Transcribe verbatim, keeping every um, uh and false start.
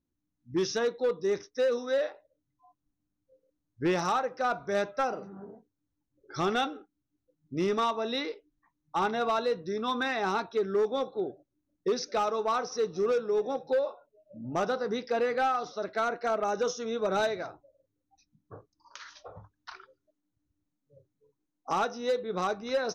विषय को देखते हुए बिहार का बेहतर खनन नियमावली आने वाले दिनों में यहाँ के लोगों को, इस कारोबार से जुड़े लोगों को मदद भी करेगा और सरकार का राजस्व भी बढ़ाएगा। आज ये विभागीय